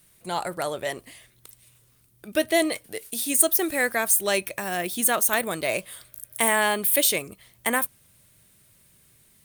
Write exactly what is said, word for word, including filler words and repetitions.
not irrelevant. But then he slips in paragraphs like uh, he's outside one day and fishing, and after